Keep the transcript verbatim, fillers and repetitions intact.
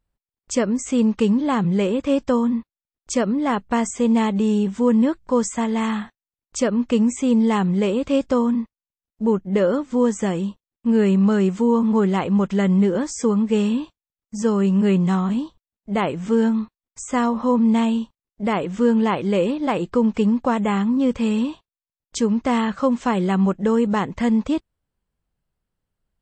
Trẫm xin kính làm lễ Thế Tôn. Trẫm là Pasenadi vua nước Kosala. Trẫm kính xin làm lễ Thế Tôn. Bụt đỡ vua dậy. Người mời vua ngồi lại một lần nữa xuống ghế. Rồi người nói, Đại vương, sao hôm nay, Đại vương lại lễ lạy cung kính quá đáng như thế? Chúng ta không phải là một đôi bạn thân thiết